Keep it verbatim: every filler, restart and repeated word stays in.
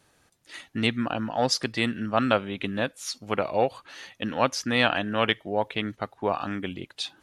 Neben einem ausgedehnten Wanderwegenetz wurde auch in Ortsnähe ein Nordic-Walking-Parcours angelegt.